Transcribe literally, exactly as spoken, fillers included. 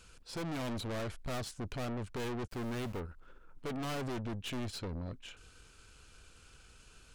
Simeon's wife passed the time of day with her neighbor, but neither did she so much.